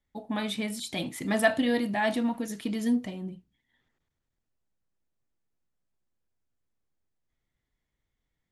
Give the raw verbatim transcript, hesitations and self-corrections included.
um pouco mais de resistência. Mas a prioridade é uma coisa que eles entendem.